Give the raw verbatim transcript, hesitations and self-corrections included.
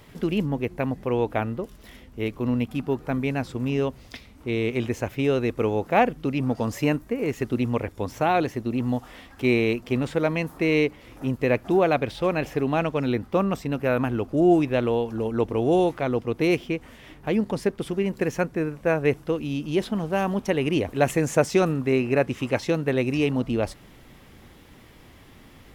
turismo que estamos provocando, eh, con un equipo también asumido eh, el desafío de provocar turismo consciente, ese turismo responsable, ese turismo que, que no solamente interactúa la persona, el ser humano con el entorno, sino que además lo cuida, lo, lo, lo provoca, lo protege. Hay un concepto súper interesante detrás de esto y, y eso nos da mucha alegría, la sensación de gratificación, de alegría y motivación.